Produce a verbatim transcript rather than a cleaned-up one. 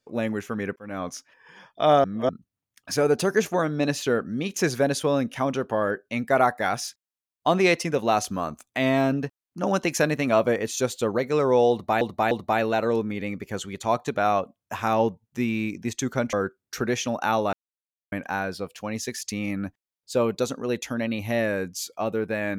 language for me to pronounce. Um, so the Turkish foreign minister meets his Venezuelan counterpart in Caracas on the eighteenth of last month, and no one thinks anything of it. It's just a regular old bi- bi- bilateral meeting because we talked about how the these two countries are traditional allies as of twenty sixteen. So it doesn't really turn any heads other than